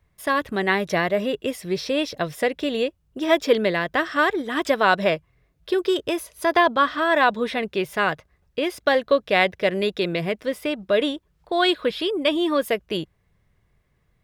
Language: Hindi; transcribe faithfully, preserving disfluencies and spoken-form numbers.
साथ मनाए जा रहे इस विशेष अवसर के लिए यह झिलमिलाता हार लाजवाब है, क्योंकि इस सदाबहार आभूषण के साथ इस पल को कैद करने के महत्व से बड़ी कोई खुशी नहीं हो सकती।